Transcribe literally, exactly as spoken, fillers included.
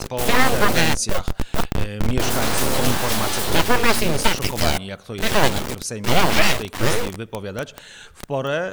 Po interwencjach mieszkańców o informacjach, którzy są zszokowani, jak to jest, najpierw w Sejmie w tej kwestii wypowiadać, w porę